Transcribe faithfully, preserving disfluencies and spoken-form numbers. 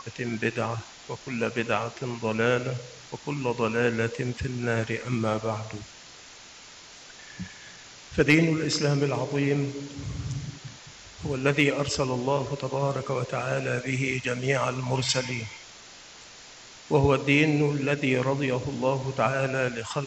بدعة وكل بدعة ضلالة وكل ضلالة في النار. أما بعد، فدين الإسلام العظيم هو الذي أرسل الله تبارك وتعالى به جميع المرسلين، وهو الدين الذي رضيه الله تعالى لخلقه